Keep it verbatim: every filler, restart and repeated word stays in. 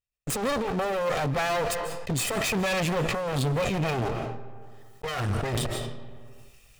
It's a little bit more about construction management pros and what you do. Yeah, thanks.